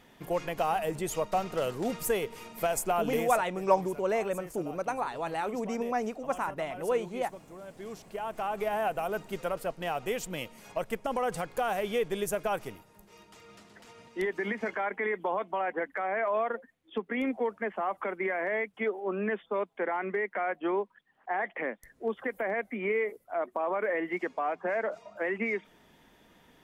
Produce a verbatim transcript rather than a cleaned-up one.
Court ने कहा LG स्वतंत्र रूप से फैसला लेไม่รู้อะไรมึงลองดูตัวเลขเลยมันศูนย์มาตั้งหลายวันแล้วอยู่ดีมึงมาอย่างนี้กูประสาทแดกนะเว้ยเหี้ยपीयूष क्या कहा गया है अदालत की तरफ से अपने आदेश में और कितना बड़ा झटका है ये दिल्ली सरकार के लिए? ये दिल्ली सरकार के लिए बहुत बड़ा झटका है और सुप्रीम कोर्ट ने साफ कर दिया है कि उन्नीस सौ तिरानवे का जो एक्ट है उसके तहत ये पावर एलजी के पास है। एलजी इस